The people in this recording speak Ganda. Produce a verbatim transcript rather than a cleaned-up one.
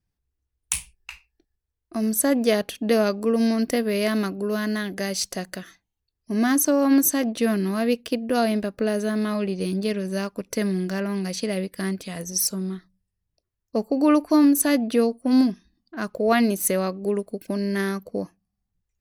Omusajja atudde waggulu mu ntebe ey'amagulu ana aga kitaka. Mu maaso w'omusajja ono wabikkiddwawo empapula z'amawulire enjeru z'akutte mu ngalo nga kirabika nti azisoma. Okugulu kw'omusajja okumu akuwanise waggulu ku kunnaakwo.